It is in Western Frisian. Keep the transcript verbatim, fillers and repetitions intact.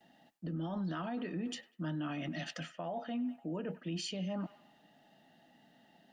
De man naaide út, mar nei in efterfolging koe de plysje him oan.